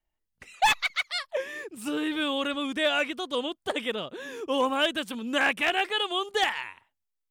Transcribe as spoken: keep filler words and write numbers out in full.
ずいぶん俺も腕上げたと思ったけど、お前たちもなかなかのもんだ。